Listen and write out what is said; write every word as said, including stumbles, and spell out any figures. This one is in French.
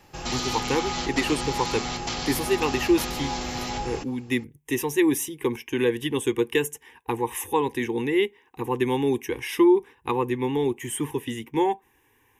inconfortables et des choses confortables. T'es censé faire des choses qui... Euh, ou des... t'es censé aussi, comme je te l'avais dit dans ce podcast, avoir froid dans tes journées, avoir des moments où tu as chaud, avoir des moments où tu souffres physiquement.